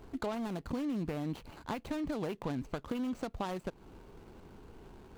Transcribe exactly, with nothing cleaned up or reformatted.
Going on a cleaning binge, I turned to Lakeland's for cleaning supplies that